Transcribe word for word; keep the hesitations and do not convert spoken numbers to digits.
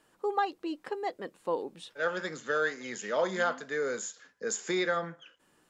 who might be commitment phobes. Everything's very easy. All you have to do is, is feed them,